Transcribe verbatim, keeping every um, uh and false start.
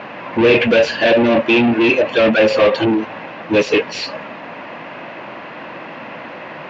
Late Bess had now been reabsorbed by Southern Wessex.